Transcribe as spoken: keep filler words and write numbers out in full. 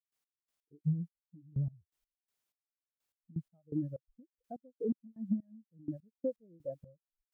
in my life. And Father, never put a book into my hands and never forbade a book,